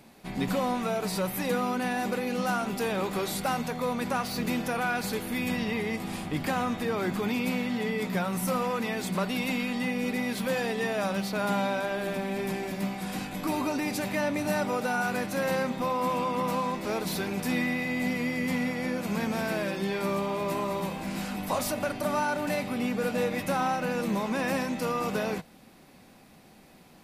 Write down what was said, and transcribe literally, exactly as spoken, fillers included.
Di conversazione brillante o costante come i tassi di interesse, i figli, i campi o i conigli, canzoni e sbadigli, risveglie alle sei. Google dice che mi devo dare tempo per sentirmi meglio, forse per trovare un equilibrio ed evitare il momento del